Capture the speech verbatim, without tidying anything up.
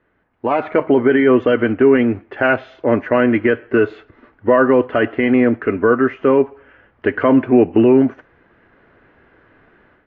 Last couple of videos I've been doing tests on trying to get this Vargo titanium converter stove to come to a bloom.